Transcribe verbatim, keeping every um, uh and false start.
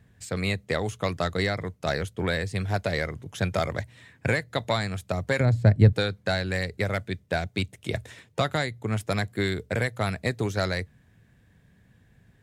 miettiä, uskaltaako jarruttaa, jos tulee esim. Hätäjarrutuksen tarve. Rekka painostaa perässä ja tööttäilee ja räpyttää pitkiä. Takaikkunasta näkyy rekan etusäle.